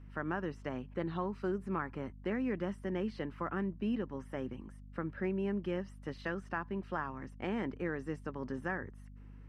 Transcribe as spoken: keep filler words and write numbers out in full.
For Mother's Day, then Whole Foods Market. They're your destination for unbeatable savings, from premium gifts to show-stopping flowers and irresistible desserts.